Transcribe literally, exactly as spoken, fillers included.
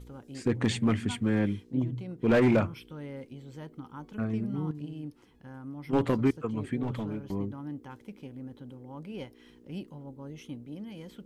Sve šmal fi šmal. وليلى. Što je izuzetno atraktivno i možemo postati u svojoj domen taktike ili metodologije i ovogodišnje bine jesu